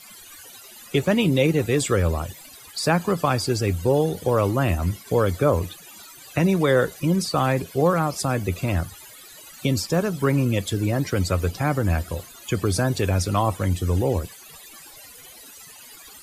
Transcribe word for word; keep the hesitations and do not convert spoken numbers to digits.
If any native Israelite sacrifices a bull or a lamb or a goat anywhere inside or outside the camp, instead of bringing it to the entrance of the tabernacle to present it as an offering to the Lord,